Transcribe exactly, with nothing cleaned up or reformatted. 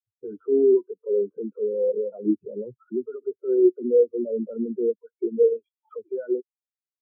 del sur que por el centro de, de Galicia, ¿no? Yo creo que esto depende fundamentalmente de cuestiones sociales